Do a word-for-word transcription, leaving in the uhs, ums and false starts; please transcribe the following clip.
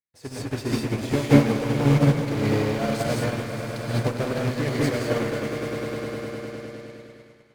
hacer una especie de distinción que hasta la importante energía que se hace